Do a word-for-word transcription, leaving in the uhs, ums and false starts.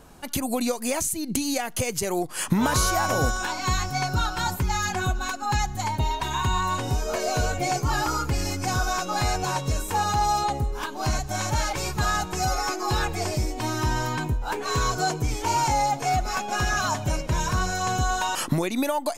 Kirugurio gia C D ya Kejeru Maciaro mweri mirongo